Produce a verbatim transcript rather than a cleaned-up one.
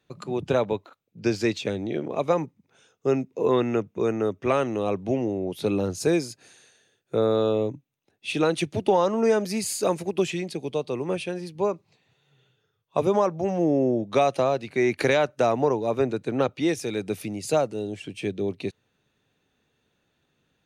o treabă de zece ani. Eu aveam în, în, în plan albumul să-l lansez uh, și la începutul anului am zis, am făcut o ședință cu toată lumea și am zis, bă, avem albumul gata, adică e creat, dar mă rog, avem de terminat piesele, de finisat, de nu știu ce, de orchestră.